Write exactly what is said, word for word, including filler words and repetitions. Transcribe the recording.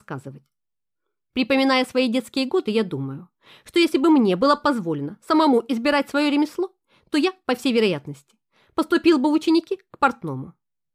рассказывать. Припоминая свои детские годы, я думаю, что если бы мне было позволено самому избирать свое ремесло, то я, по всей вероятности, поступил бы в ученики к портному.